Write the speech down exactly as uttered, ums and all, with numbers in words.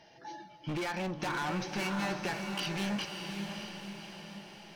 Während der Anfänge der Quint